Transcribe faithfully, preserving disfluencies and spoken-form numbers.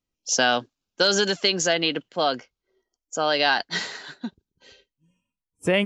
So those are the things I need to plug. That's all I got. Thank